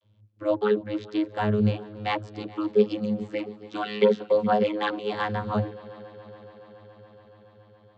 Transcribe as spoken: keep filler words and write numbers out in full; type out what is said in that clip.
প্রবল বৃষ্টির কারণে ম্যাচটি প্রতি ইনিংসে চল্লিশ ওভারে নামিয়ে আনা হয়।